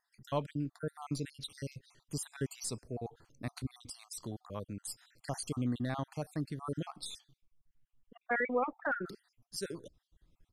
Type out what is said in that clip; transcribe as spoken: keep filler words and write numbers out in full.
Robin co-founded disability support and community and school gardens. Kath joining me now. Kath, thank you very much. You're very welcome. So,